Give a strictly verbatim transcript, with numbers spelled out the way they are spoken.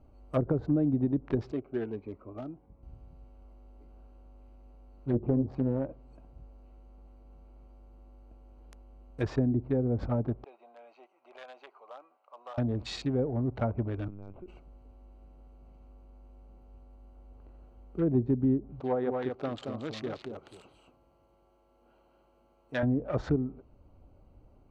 arkasından gidilip destek verilecek olan ve kendisine esenlikler ve saadetler dilenecek, dilenecek olan Allah'ın elçisi ve onu takip edenlerdir. Böylece bir dua yaptıktan sonra şey yapıyoruz. Yani asıl